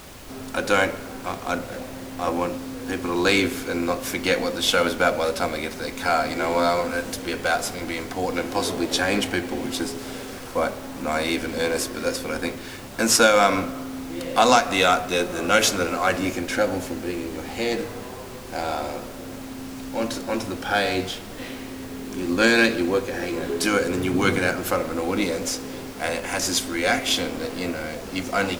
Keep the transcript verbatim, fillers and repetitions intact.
I don't, I, I, I want people to leave and not forget what the show is about by the time they get to their car. You know, I want it to be about something, be important and possibly change people, which is quite naive and earnest, but that's what I think. And so um, I like the, uh, the, the notion that an idea can travel from being in your head uh, onto, onto the page. You learn it, you work out how you're going to do it, and then you work it out in front of an audience, and it has this reaction that, you know, you've only